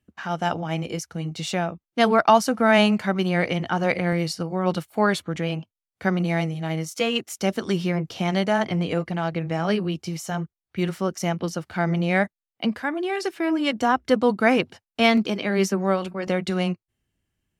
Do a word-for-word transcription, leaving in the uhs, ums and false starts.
how that wine is going to show. Now, we're also growing Carmenere in other areas of the world. Of course, we're doing Carmenere in the United States, definitely here in Canada, in the Okanagan Valley. We do some beautiful examples of Carmenere. And Carmenere is a fairly adaptable grape. And in areas of the world where they're doing